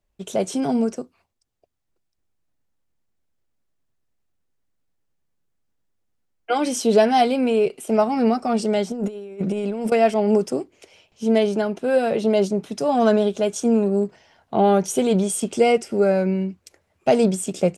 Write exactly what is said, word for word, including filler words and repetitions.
Latine en moto. Non, j'y suis jamais allée, mais c'est marrant, mais moi, quand j'imagine des, des longs voyages en moto, j'imagine un peu, euh, j'imagine plutôt en Amérique latine ou en, tu sais, les bicyclettes ou, euh, pas les bicyclettes.